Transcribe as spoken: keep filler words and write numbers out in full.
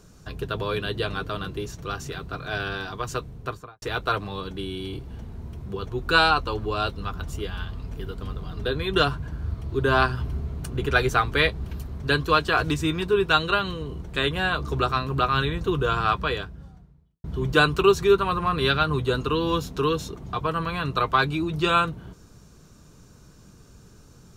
Nah, kita bawain aja, nggak tahu nanti setelah si Atar eh, apa terserah si Atar mau dibuat buka atau buat makan siang gitu teman-teman. Dan ini udah udah dikit lagi sampai, dan cuaca di sini tuh di Tangerang kayaknya ke belakang-ke-belakangan ini tuh udah apa ya? Hujan terus gitu teman-teman, ya kan, hujan terus terus apa namanya? Ntar pagi hujan,